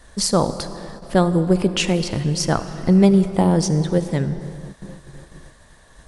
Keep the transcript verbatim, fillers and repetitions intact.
assault fell the wicked traitor himself, and many thousands with him.